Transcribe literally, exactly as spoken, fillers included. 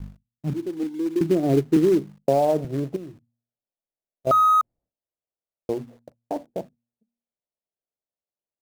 अभी तो मिलने में आरसीबी आज जीती